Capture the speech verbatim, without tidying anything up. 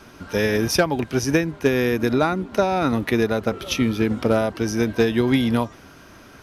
Siamo col presidente dell'Anta, nonché della TAPC, mi sembra presidente Iovino.